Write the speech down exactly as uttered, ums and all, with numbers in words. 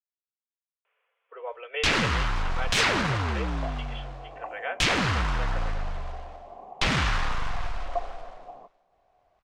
Probablement aquesta imatge sigui sortir carregat o està carregat.